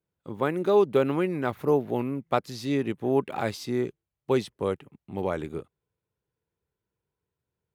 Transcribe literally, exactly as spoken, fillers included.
وۄنٛہِ گوٚو، دۄنوٕنی نفرَو ووٚن پتہٕ زِ رپورٹ آسہِ پٔزۍ پٲٹھۍ مُبالغہٕ۔